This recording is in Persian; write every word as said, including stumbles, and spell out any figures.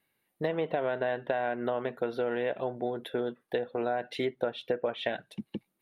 نمی‌توانند در نامگذاری اوبونتو دخالتی داشته باشند